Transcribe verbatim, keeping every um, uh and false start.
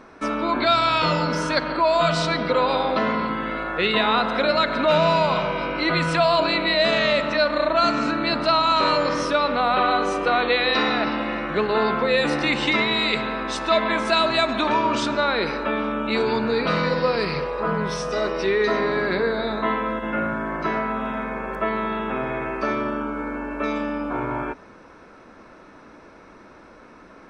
Испугался кошек гром, я открыл окно, и веселый ветер разметал все на столе. Глупые стихи, что писал я в душной и унылой пустоте.